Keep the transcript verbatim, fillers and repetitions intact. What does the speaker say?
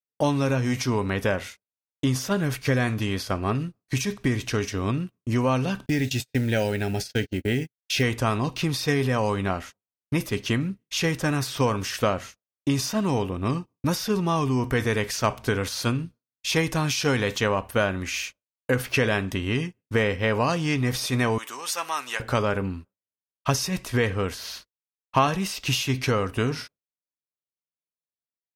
onlara hücum eder. İnsan öfkelendiği zaman küçük bir çocuğun yuvarlak bir cisimle oynaması gibi şeytan o kimseyle oynar. Nitekim şeytana sormuşlar, İnsanoğlunu nasıl mağlup ederek saptırırsın? Şeytan şöyle cevap vermiş, öfkelendiği ve hevai nefsine uyduğu zaman yakalarım. Haset ve hırs. Haris kişi kördür,